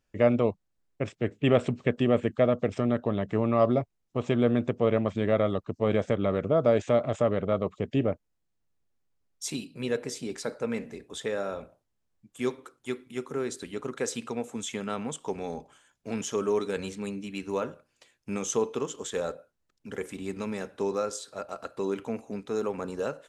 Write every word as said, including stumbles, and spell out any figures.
agregando perspectivas subjetivas de cada persona con la que uno habla, posiblemente podríamos llegar a lo que podría ser la verdad, a esa, a esa verdad objetiva. Sí, mira que sí, exactamente. O sea, yo, yo, yo creo esto, yo creo que así como funcionamos como un solo organismo individual, nosotros, o sea, refiriéndome a todas, a, a- a todo el conjunto de la humanidad,